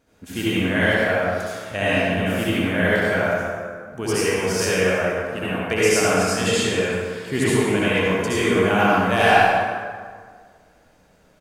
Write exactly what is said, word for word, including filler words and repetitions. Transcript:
Feeding America, and you know, Feeding America was able to say, like, you know, based on this initiative, here's what we've been able to do, and not only that,